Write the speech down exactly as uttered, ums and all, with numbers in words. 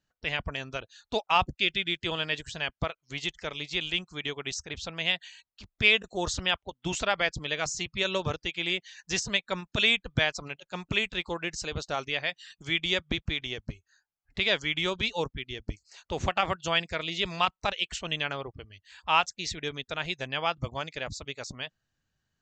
हैं अपने अंदर, तो आप केटीडीटी ऑनलाइन एजुकेशन ऐप पर विजिट कर लीजिए, लिंक वीडियो को डिस्क्रिप्शन में है। कि पेड कोर्स में आपको दूसरा बैच मिलेगा सीपीएलओ भर्ती के लिए, जिसमें कंप्लीट बैच हमने कंप्लीट रिकॉर्डेड सिलेबस डाल दिया है, वीडीएफ भी पीडीएफ भी, ठीक है, वीडियो भी और पीडीएफ भी। तो फटाफट ज्वाइन कर लीजिए मात्र एक सौ निन्यानवे रुपए में। आज की इस वीडियो में इतना ही, धन्यवाद। भगवान करे आप सभी का समय